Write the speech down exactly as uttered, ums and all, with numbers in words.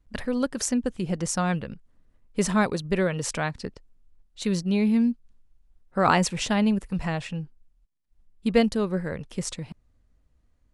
But her look of sympathy had disarmed him. His heart was bitter and distracted. She was near him. Her eyes were shining with compassion. He bent over her and kissed her hand.